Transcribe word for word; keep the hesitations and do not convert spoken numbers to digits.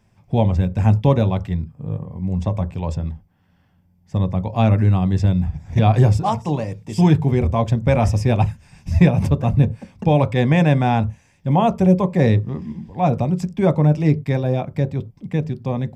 huomasin, että hän todellakin mun satakiloisen, sanotaanko aerodynaamisen ja, ja suihkuvirtauksen perässä siellä, siellä tota, ne polkee menemään. Ja mä ajattelin, että okei, laitetaan nyt sitten työkoneet liikkeelle ja ketjut, ketjut on niin